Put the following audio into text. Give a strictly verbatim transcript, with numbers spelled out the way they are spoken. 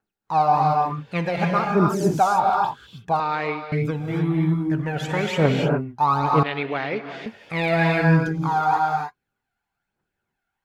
Um, and they have not been stopped by the new administration uh, in any way. And uh,